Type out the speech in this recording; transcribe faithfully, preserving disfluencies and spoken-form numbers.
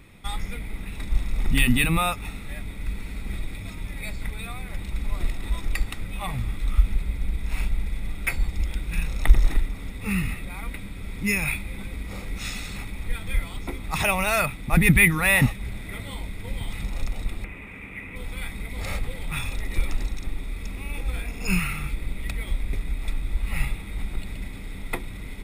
Austin? Yeah, get him up. Yeah. You got squid on or what? Oh. Got him? Yeah. Yeah, there, Austin. I don't know. Might be a big red. Come on, pull on. Pull back, come on, pull on. There you go. Pull back. Keep going.